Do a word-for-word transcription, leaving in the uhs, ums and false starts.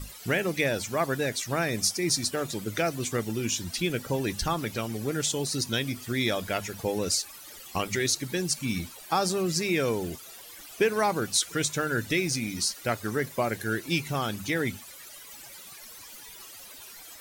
Randall Gaz, Robert X, Ryan, Stacy Startzel, The Godless Revolution, Tina Coley, Tom McDonald, Winter Solstice ninety-three, Algatra Colas, Andre Skabinski, Azo Zio, Ben Roberts, Chris Turner, Daisies, Doctor Rick Boddicker, Econ, Gary